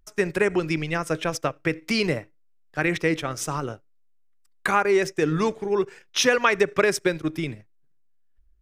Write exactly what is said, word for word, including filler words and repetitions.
te întreb în dimineața aceasta pe tine, care ești aici în sală, care este lucrul cel mai de preț pentru tine?